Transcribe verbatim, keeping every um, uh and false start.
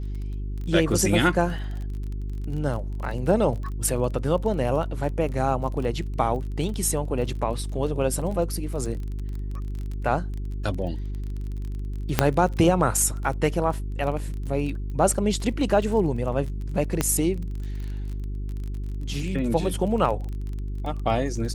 E vai aí cozinhar? Você vai ficar... Não, ainda não. Você vai botar dentro da panela, vai pegar uma colher de pau. Tem que ser uma colher de pau. Com outra colher você não vai conseguir fazer. Tá? Tá bom. E vai bater a massa. Até que ela, ela vai, vai basicamente triplicar de volume. Ela vai, vai crescer de Entendi. forma descomunal. Rapaz, nesse